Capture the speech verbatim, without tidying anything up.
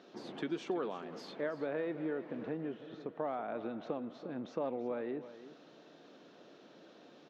to the shorelines. Our behavior continues to surprise in some in subtle ways.